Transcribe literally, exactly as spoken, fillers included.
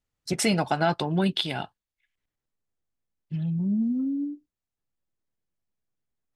きついのかなと思いきや。うーん。